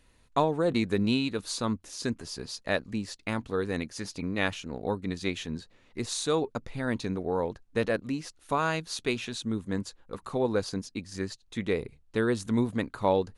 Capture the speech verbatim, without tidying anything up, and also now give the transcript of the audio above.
Already the need of some synthesis, at least ampler than existing national organizations, is so apparent in the world that at least five spacious movements of coalescence exist today. There is the movement called